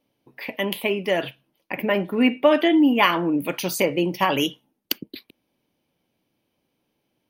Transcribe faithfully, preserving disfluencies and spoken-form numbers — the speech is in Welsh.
yn Lleidr, ac mae'n gwybod yn iawn fod troseddu'n talu.